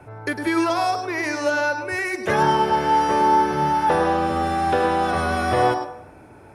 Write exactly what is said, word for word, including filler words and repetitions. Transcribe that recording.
If you love me, let me go.